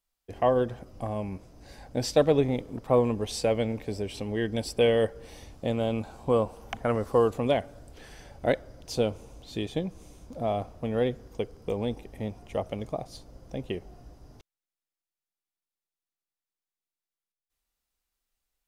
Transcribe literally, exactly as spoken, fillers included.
hard. Um, I'm going to start by looking at problem number seven because there's some weirdness there, and then we'll kind of move forward from there. All right, so see you soon. Uh, when you're ready, click the link and drop into class. Thank you.